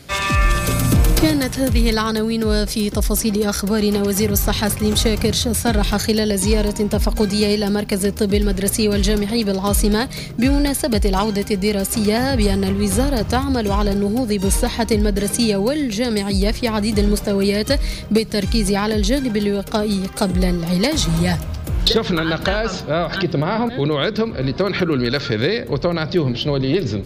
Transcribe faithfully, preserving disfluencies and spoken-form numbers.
كانت هذه العناوين. وفي تفاصيل أخبارنا، وزير الصحة سليم شاكر صرح خلال زيارة تفقدية إلى مركز الطب المدرسي والجامعي بالعاصمة بمناسبة العودة الدراسية بأن الوزارة تعمل على النهوض بالصحة المدرسية والجامعية في عديد المستويات بالتركيز على الجانب الوقائي قبل العلاجية. شفنا النقاس، اه حكيت معاهم ونوعدهم اللي تو نحلوا الملف هذا وتو نعطيوهم شنو اللي يلزم